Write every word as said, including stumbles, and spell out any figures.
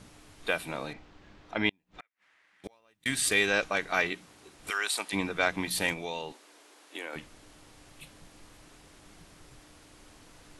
Definitely. I mean, while I do say that, like, I, there is something in the back of me saying, well, you know,